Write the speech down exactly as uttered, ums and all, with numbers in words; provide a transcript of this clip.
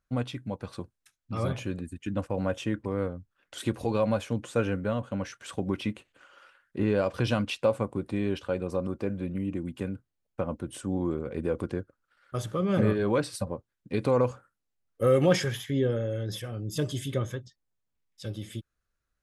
Informatique, moi, perso. Ah Des ouais? études, des études d'informatique, ouais. Tout ce qui est programmation, tout ça, j'aime bien. Après, moi, je suis plus robotique. Et après, j'ai un petit taf à côté. Je travaille dans un hôtel de nuit les week-ends. Faire un peu de sous, euh, aider à côté. Ah, c'est pas mal, hein. Mais ouais, c'est sympa. Et toi alors? Euh, moi, je suis euh, un scientifique, en fait. Scientifique.